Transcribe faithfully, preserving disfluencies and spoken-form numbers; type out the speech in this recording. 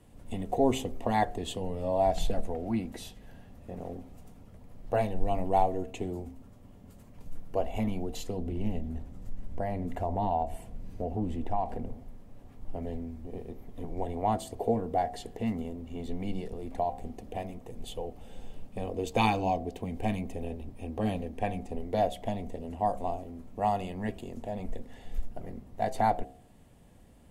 in the course of practice over the last several weeks, you know, Brandon run a route or two, but Henny would still be in. Brandon come off. Well, who's he talking to? I mean, it, it, when he wants the quarterback's opinion, he's immediately talking to Pennington. So, you know, there's dialogue between Pennington and, and Brandon, Pennington and Best, Pennington and Hartline, Ronnie and Ricky and Pennington. I mean, that's happened.